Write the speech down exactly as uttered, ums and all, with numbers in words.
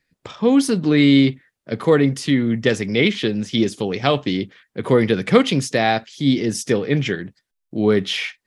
supposedly, according to designations, he is fully healthy. According to the coaching staff, he is still injured, which